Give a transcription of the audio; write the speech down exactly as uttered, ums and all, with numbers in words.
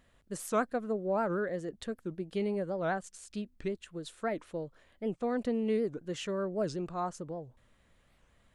The suck of the water as it took the beginning of the last steep pitch was frightful, and Thornton knew that the shore was impossible.